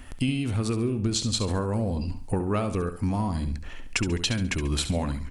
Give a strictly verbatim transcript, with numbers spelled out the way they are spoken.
Eve has a little business of her own, or rather mine, to attend to this morning.